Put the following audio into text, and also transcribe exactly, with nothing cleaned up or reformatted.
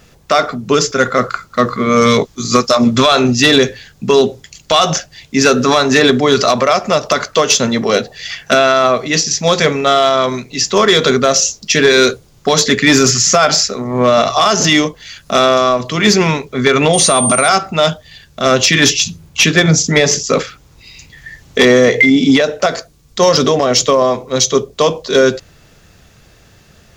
так быстро, как, как э, за там два недели был пад, и за два недели будет обратно, так точно не будет. Э, если смотрим на историю, тогда через, после кризиса SARS в Азию э, туризм вернулся обратно э, через четырнадцать месяцев. Э, и я так тоже думаю, что, что тот... Э,